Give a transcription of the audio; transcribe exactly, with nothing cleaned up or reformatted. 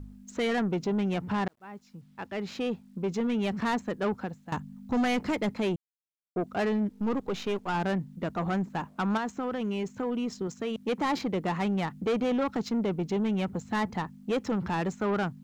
sai ran bijimin ya fara ɓaci. A ƙarshe bijimin ya kasa ɗaukarsa kuma ya kaɗa kai ƙoƙarin murƙushe ƙwaron da ƙahonsa, amma sauran ya yi sauri sosai ya tashi daga hanya daidai lokacin da bijimin ya fusata ya tunkari sauran